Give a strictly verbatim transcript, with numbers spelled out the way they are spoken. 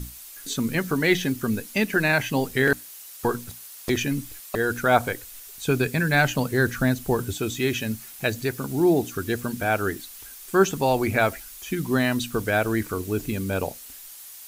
some information from the International Air Transport Association air traffic. So the International Air Transport Association has different rules for different batteries. First of all, we have two grams per battery for lithium metal.